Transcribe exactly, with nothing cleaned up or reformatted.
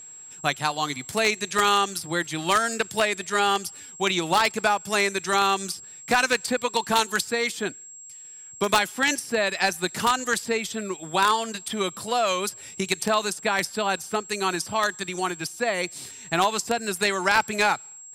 Like, how long have you played the drums? Where'd you learn to play the drums? What do you like about playing the drums? Kind of a typical conversation. But my friend said as the conversation wound to a close, he could tell this guy still had something on his heart that he wanted to say. And all of a sudden, as they were wrapping up,